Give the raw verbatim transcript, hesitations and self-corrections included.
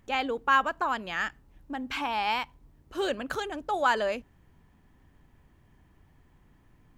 แกรู้ป่าวว่าตอนเนี้ยมันแพ้ผื่นมันขึ้นทั้งตัวเลย